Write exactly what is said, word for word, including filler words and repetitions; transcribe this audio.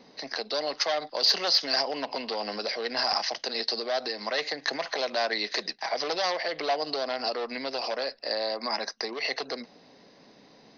ninka Donald Trump oo si rasmi ah u noqon doona madaxweynaha afartan iyo toddobaad ee Mareykanka marka la dhaariyo kadib xafladaha waxay bilaaban doonaan aroornimada hore ee maaragtay wixii ka dambeeyay